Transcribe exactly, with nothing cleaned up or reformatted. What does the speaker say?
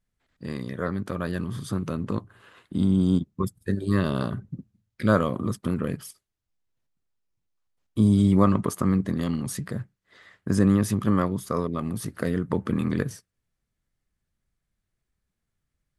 Eh, realmente ahora ya no se usan tanto. Y pues tenía, claro, los pendrives. Y bueno, pues también tenía música. Desde niño siempre me ha gustado la música y el pop en inglés.